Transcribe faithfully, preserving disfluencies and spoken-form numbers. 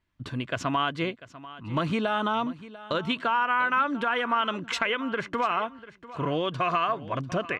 आधुनिकसमाजे महिलानाम् अधिकाराणां जायमानं क्षयं दृष्ट्वा क्रोधः वर्धते।